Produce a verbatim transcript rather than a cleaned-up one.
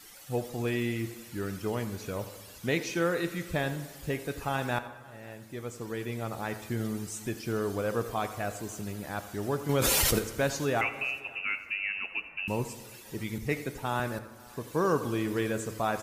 Hopefully you're enjoying the show. Make sure, if you can, take the time out and give us a rating on iTunes, Stitcher, whatever podcast listening app you're working with, but especially out most. If you can take the time and preferably rate us a five